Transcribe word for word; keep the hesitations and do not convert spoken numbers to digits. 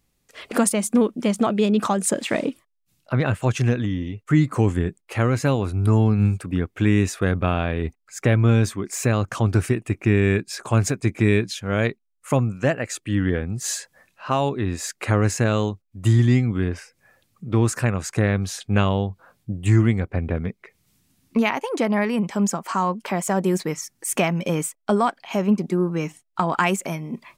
because there's no there's not been any concerts, right? I mean, unfortunately, pre-COVID, Carousel was known to be a place whereby scammers would sell counterfeit tickets, concert tickets, right? From that experience, how is Carousel dealing with those kind of scams now during a pandemic? Yeah, I think generally in terms of how Carousel deals with scam is a lot having to do with our eyes and